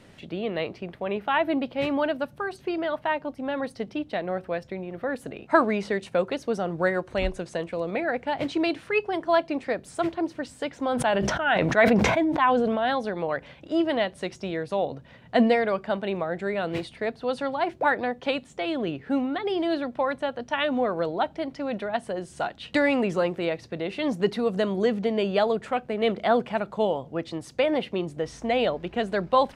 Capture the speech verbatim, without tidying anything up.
in nineteen twenty-five and became one of the first female faculty members to teach at Northwestern University. Her research focus was on rare plants of Central America, and she made frequent collecting trips, sometimes for six months at a time, driving ten thousand miles or more, even at sixty years old. And there to accompany Marjorie on these trips was her life partner, Kate Staley, who many news reports at the time were reluctant to address as such. During these lengthy expeditions, the two of them lived in a yellow truck they named El Caracol, which in Spanish means the snail, because they're both